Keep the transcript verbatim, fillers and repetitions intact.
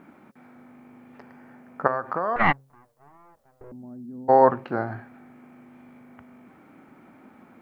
Какая в Майорке?